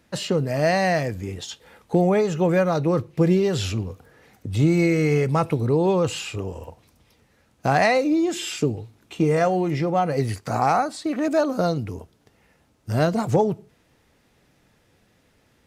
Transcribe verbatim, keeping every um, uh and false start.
Aécio Neves, com o ex-governador preso de Mato Grosso. É isso que é o Gilmar. Ele está se revelando, né? Tá voltando.